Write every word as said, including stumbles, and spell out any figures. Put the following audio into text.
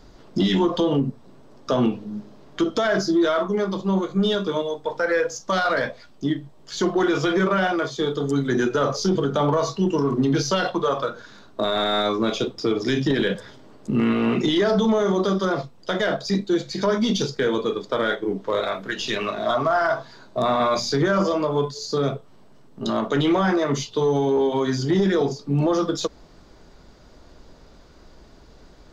И вот он там пытается, аргументов новых нет, и он вот повторяет старое, и все более завирально все это выглядит. Да, цифры там растут уже в небеса куда-то, а, значит, взлетели. И я думаю, вот это такая, то есть психологическая вот эта вторая группа причин, она а, связана вот с а, пониманием, что изверил, может быть,